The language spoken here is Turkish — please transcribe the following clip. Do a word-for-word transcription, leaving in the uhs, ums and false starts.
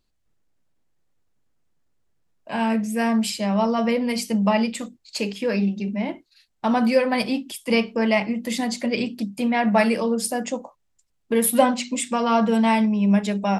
Aa, güzelmiş ya. Valla benim de işte Bali çok çekiyor ilgimi. Ama diyorum hani ilk direkt böyle yurt dışına çıkınca ilk gittiğim yer Bali olursa çok böyle sudan çıkmış balığa döner miyim acaba?